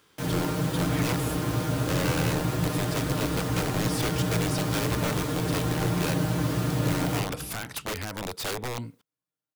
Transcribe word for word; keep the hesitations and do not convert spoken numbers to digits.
The facts we have on the table